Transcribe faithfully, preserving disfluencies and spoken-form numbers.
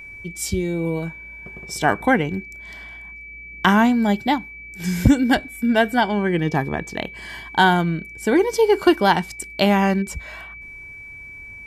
to start recording, I'm like, no, that's, that's not what we're going to talk about today. Um, so we're going to take a quick left, and